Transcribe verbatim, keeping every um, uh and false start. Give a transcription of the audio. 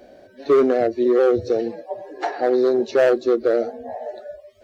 doing the years, and I was in charge of the